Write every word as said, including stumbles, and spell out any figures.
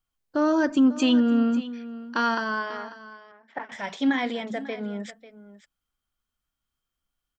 ก็จริงๆอ่าสาขาที่มายเรียนจะเป็น